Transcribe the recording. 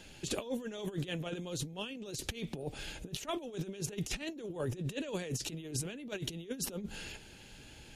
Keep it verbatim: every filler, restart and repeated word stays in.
over and over again by the most mindless people. The trouble with them is they tend to work. The ditto heads can use them. Anybody can use them.